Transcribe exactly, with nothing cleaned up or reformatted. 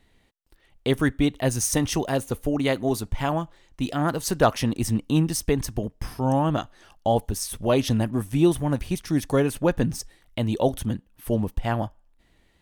Every bit as essential as the forty-eight Laws of Power, The Art of Seduction is an indispensable primer of persuasion that reveals one of history's greatest weapons and the ultimate form of power.